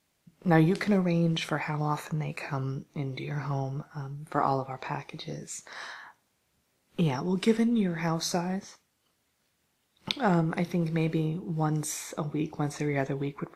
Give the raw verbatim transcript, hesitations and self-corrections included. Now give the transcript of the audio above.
Now you can arrange for how often they come into your home um, for all of our packages. Yeah, well, given your house size, um, I think maybe once a week, once every other week would